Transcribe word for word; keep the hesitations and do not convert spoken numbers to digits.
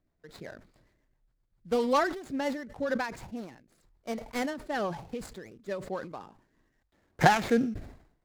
here. The largest measured quarterback's hands in N F L history, Joe Fortenbaugh. Passion,